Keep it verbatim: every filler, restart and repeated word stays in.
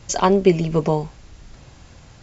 unbelievable.